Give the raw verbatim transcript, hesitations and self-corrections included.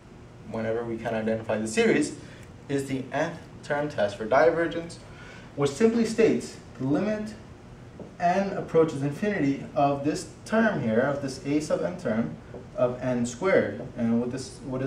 whenever we can identify the series, is the nth term test for divergence, which simply states the limit n approaches infinity of this term here, of this a sub n term, of n squared. And what this what